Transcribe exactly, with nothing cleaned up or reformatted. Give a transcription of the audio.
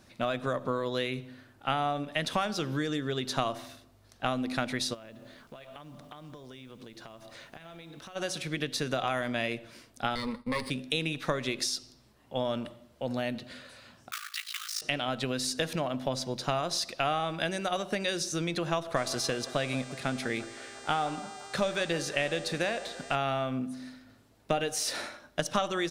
Now, I grew up rurally, um, and times are really, really tough out in the countryside, like un- unbelievably tough. And I mean, part of that's attributed to the R M A um, making any projects on on land a ridiculous and arduous, if not impossible, task. Um, and then the other thing is the mental health crisis that is plaguing the country. Um, COVID has added to that, um, but it's it's part of the reason